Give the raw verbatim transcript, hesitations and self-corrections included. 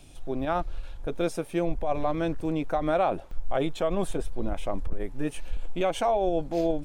spunea că trebuie să fie un parlament unicameral. Aici nu se spune așa în proiect. Deci e așa o, o